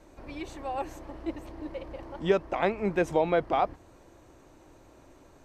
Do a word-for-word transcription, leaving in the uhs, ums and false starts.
Wischwasser ist leer. Ja, danken, das war mein Papa.